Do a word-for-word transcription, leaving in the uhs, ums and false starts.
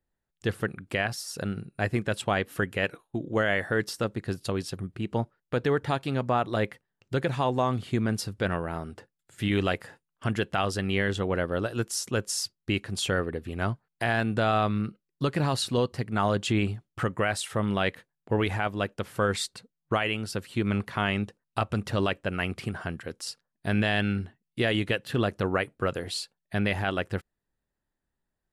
different guests. And I think that's why I forget who, where I heard stuff, because it's always different people. But they were talking about like, look at how long humans have been around. Few like one hundred thousand years or whatever. Let, let's let's be conservative, you know? And um, look at how slow technology progressed from like where we have like the first writings of humankind up until like the nineteen hundreds. And then, yeah, you get to like the Wright brothers, and they had like their